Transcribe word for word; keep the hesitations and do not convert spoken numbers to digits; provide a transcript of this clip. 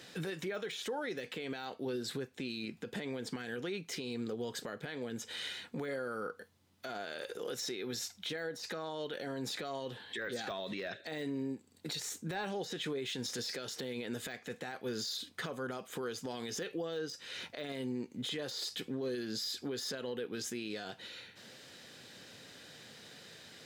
The the other story that came out was with the, the Penguins minor league team, the Wilkes-Barre Penguins, where, uh, let's see, it was Jared Skald, Aaron Skald. Jared yeah. Skald, yeah. And just that whole situation's disgusting, and the fact that that was covered up for as long as it was and just was was settled. It was the... Uh,